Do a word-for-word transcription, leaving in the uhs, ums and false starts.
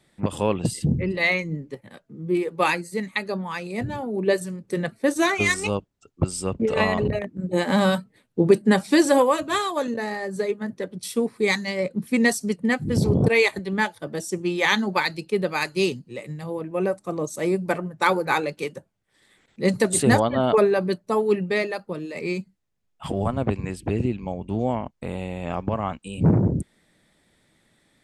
ما خالص. العند بيبقوا عايزين حاجة معينة ولازم تنفذها يعني. بالظبط بالظبط يا اه. لا ده آه. وبتنفذها هو بقى ولا زي ما انت بتشوف يعني في ناس بتنفذ وتريح دماغها بس بيعانوا بعد كده بعدين لان هو الولد خلاص هيكبر متعود على كده. انت بصي هو بتنفذ انا ولا بتطول بالك ولا ايه؟ هو انا بالنسبه لي الموضوع آه عباره عن ايه.